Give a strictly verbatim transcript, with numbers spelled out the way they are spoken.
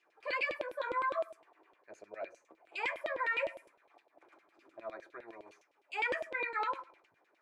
Can I get some summer rolls? And some rice. And some rice. And I like spring rolls. And a spring roll.